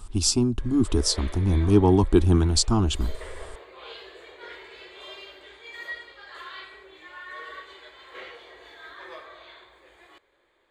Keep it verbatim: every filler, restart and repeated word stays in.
He seemed moved at something, and Mabel looked at him in astonishment.